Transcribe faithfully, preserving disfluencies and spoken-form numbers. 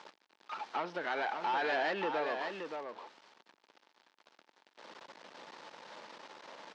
قصدك على على اقل درجه.